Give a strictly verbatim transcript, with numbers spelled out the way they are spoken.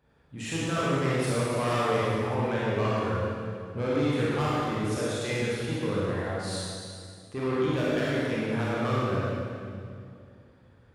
You should not remain so far away from home any longer, nor leave your property with such dangerous people in your house. They will eat up everything you have among them.